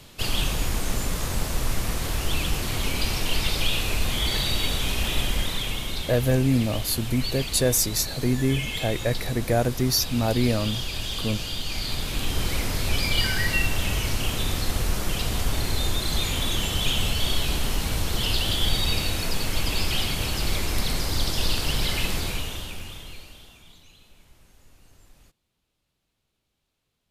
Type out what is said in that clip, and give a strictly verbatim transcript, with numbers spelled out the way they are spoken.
Evelino subite ĉesis ridi kaj ekrigardis Marion kun